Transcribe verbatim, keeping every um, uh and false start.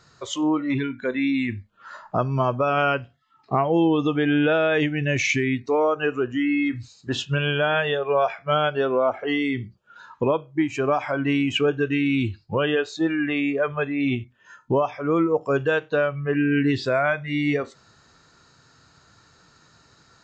رسوله الكريم أما بعد أعوذ بالله من الشيطان الرجيم بسم الله الرحمن الرحيم رب اشرح لي صدري ويسر لي أمري واحلل عقدة من لساني